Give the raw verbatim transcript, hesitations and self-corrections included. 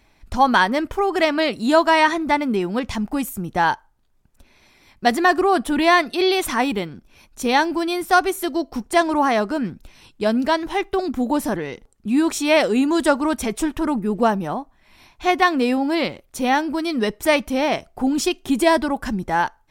더 많은 프로그램을 이어가야 한다는 내용을 담고 있습니다. 마지막으로 조례안 일, 이, 사 일은 재향군인 서비스국 국장으로 하여금 연간 활동 보고서를 뉴욕시에 의무적으로 제출토록 요구하며 해당 내용을 재향군인 웹사이트에 공식 기재하도록 합니다.